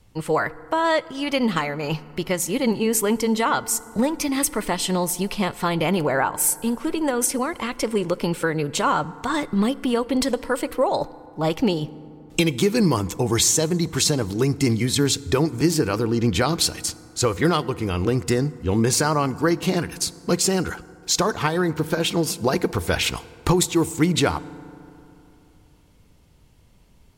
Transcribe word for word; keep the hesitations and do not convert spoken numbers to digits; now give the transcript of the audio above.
for. But you didn't hire me because you didn't use LinkedIn Jobs. LinkedIn has professionals you can't find anywhere else, including those who aren't actively looking for a new job, but might be open to the perfect role, like me. In a given month, over seventy percent of LinkedIn users don't visit other leading job sites. So if you're not looking on LinkedIn, you'll miss out on great candidates like Sandra. Start hiring professionals like a professional. Post your free job